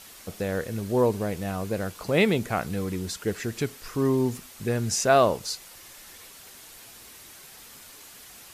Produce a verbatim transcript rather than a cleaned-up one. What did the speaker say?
out there in the world right now that are claiming continuity with Scripture to prove themselves.